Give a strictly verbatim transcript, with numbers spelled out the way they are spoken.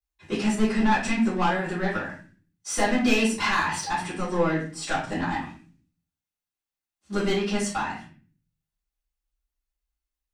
because they could not drink the water of the river. Seven days passed after the Lord struck the Nile. Leviticus five.